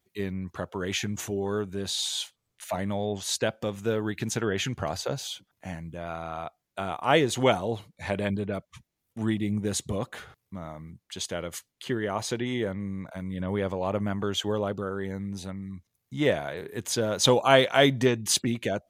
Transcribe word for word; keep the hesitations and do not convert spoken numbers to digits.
in preparation for this final step of the reconsideration process. And uh, uh, I as well had ended up reading this book um, just out of curiosity. And, and, you know, we have a lot of members who are librarians, and yeah, it's uh, so I, I did speak at